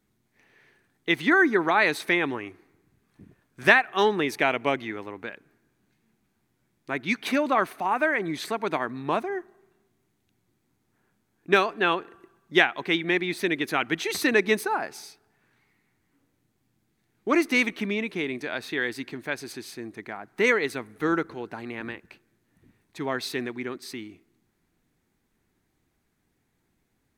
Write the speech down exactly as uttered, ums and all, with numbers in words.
If you're Uriah's family, that only's got to bug you a little bit. Like, you killed our father and you slept with our mother? No, no, yeah, okay, maybe you sin against God, but you sin against us. What is David communicating to us here as he confesses his sin to God? There is a vertical dynamic to our sin that we don't see.